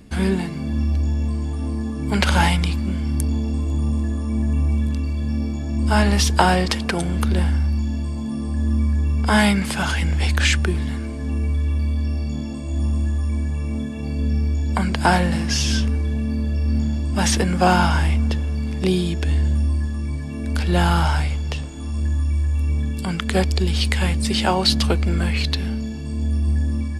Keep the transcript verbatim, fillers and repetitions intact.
hüllen und reinigen. Alles alte, dunkle einfach hinwegspülen und alles, was in Wahrheit, Liebe, Klarheit und Göttlichkeit sich ausdrücken möchte,